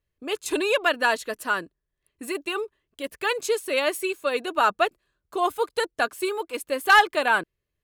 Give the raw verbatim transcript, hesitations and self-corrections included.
مےٚ چھُنہٕ یہ برداشت گژھان ز تم کتھ کٔنۍ چھ سیٲسی فٲیدٕ باپتھ خوفک تہٕ تقسیٖمک استحصال کران۔